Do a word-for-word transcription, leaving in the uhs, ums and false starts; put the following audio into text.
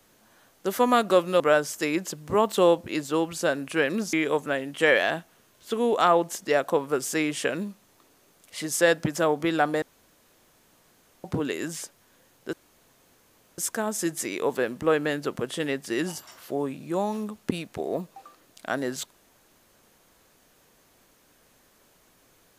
The former governor of Anambra State brought up his hopes and dreams of Nigeria throughout their conversation. She said Peter Obi lamented the scarcity of employment opportunities for young people and is